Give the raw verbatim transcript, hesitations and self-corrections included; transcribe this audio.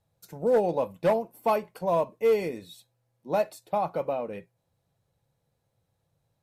The rule of Don't Fight Club is, let's talk about it.